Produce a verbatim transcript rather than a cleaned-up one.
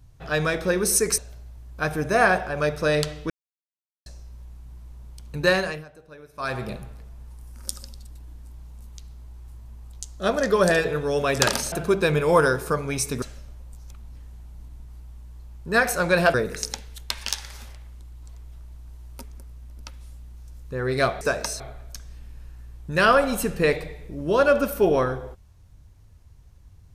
I might play with six. After that, I might play with six. And then I have to play with five again. I'm going to go ahead and roll my dice to put them in order from least to greatest. Next, I'm going to have greatest. There we go. Dice. Now I need to pick one of the four